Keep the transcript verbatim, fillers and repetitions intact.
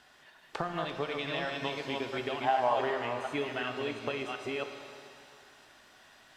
permanently putting in there, mostly because we don't have our rear main field mount really placed.